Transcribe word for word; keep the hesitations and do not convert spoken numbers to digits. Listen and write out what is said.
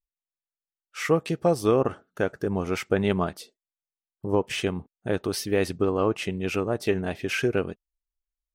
Шок и позор, как ты можешь понимать. В общем, эту связь было очень нежелательно афишировать.